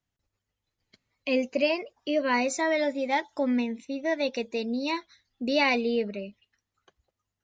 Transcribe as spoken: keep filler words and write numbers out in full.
El tren iba a esa velocidad convencido de que tenía vía libre.